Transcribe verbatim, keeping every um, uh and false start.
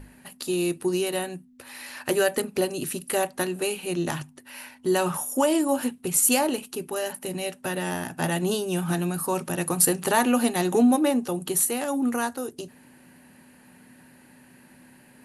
que pudieran ayudarte en planificar tal vez en las, los juegos especiales que puedas tener para, para niños, a lo mejor para concentrarlos en algún momento, aunque sea un rato, y